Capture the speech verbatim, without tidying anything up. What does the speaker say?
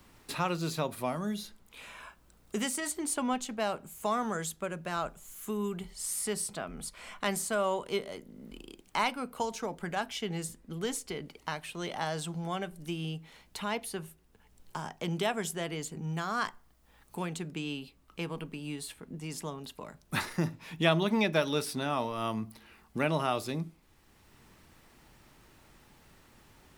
How does this help farmers? This isn't so much about farmers, but about food systems. And so it, agricultural production is listed actually as one of the types of uh, endeavors that is not going to be able to be used for these loans for. Yeah, I'm looking at that list now. Um, rental housing,